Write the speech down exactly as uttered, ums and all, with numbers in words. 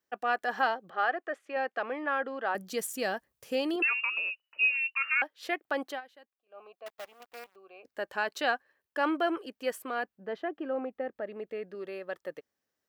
जलप्रपातः भारतस्य तमिळुनाडुराज्यस्य थेनी षट्पञ्चाशत् किलोमीटर् परिमिते दूरे तथा च कम्बम् इत्यस्मात् दश किलोमीटर् परिमिते दूरे वर्तते।